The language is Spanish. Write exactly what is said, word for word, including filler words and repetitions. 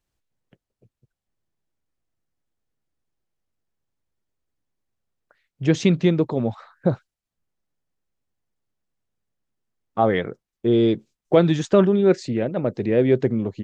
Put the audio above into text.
Yo sí entiendo cómo. A ver, eh, cuando yo estaba en la universidad, en la materia de biotecnología,